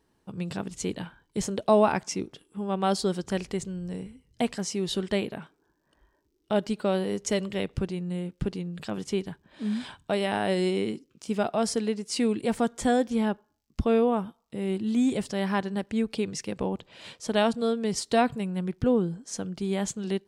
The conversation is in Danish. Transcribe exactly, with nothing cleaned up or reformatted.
mine graviditeter. Det er sådan overaktivt. Hun var meget sød og fortalte, det er sådan øh, aggressive soldater. Og de går øh, til angreb på dine øh, på din graviditeter. Mm. Og jeg, øh, de var også lidt i tvivl. Jeg får taget de her prøver, øh, lige efter jeg har den her biokemiske abort. Så der er også noget med størkningen af mit blod, som de er sådan lidt